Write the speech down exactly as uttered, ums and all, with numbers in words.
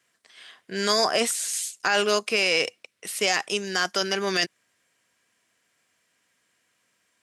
No es algo que sea innato en el momento.